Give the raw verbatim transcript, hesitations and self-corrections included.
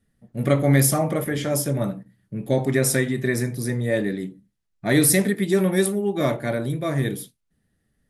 Um para começar, um para fechar a semana. Um copo de açaí de trezentos mililitros ali. Aí eu sempre pedia no mesmo lugar, cara, ali em Barreiros.